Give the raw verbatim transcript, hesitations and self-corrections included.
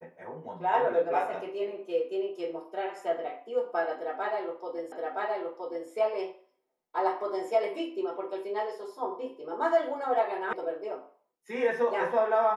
Es es un Claro, montón de lo que pasa es que plata. tienen que, tienen que mostrarse atractivos para atrapar a los poten- atrapar a los potenciales, a las potenciales víctimas, porque al final esos son víctimas. Más de alguna habrá ganado, perdió. Sí, eso, Ya. eso hablaba